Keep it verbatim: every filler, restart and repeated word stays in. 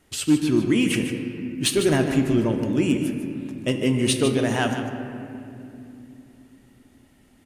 sweep through a region, you're still going to have people who don't believe, and, and you're still going to have